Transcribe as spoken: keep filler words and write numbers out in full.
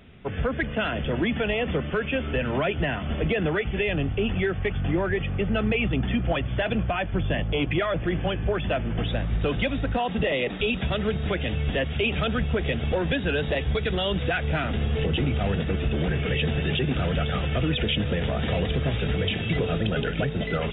For perfect time to refinance or purchase, then right now. Again, the rate today on an eight-year fixed mortgage is an amazing two point seven five percent. A P R three point four seven percent. So give us a call today at eight hundred Quicken. That's eight hundred Quicken. Or visit us at quicken loans dot com. For J D Power and Associates award information, visit j d power dot com. Other restrictions may apply. Call us for cost information. Equal housing lender. Licensed zone.